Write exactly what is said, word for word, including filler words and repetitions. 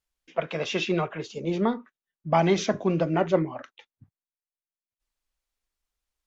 perquè deixessin el cristianisme, van ésser condemnats a mort.